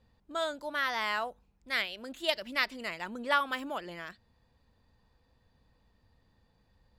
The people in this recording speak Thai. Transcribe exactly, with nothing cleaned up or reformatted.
มึงกูมาแล้วไหนมึงเคลียร์กับพี่นัทถึงไหนแล้วมึงเล่ามาให้หมดเลยนะ